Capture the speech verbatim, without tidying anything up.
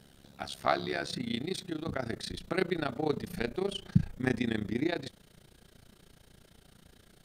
ασφάλειας, υγιεινής και ούτω καθεξής. Πρέπει να πω ότι φέτος, με την εμπειρία της